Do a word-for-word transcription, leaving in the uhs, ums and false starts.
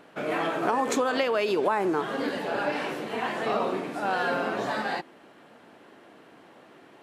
然后除了肋尾以外呢？呃。